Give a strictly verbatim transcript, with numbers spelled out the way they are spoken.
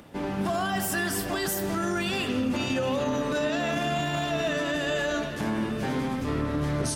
Voices whispering me over.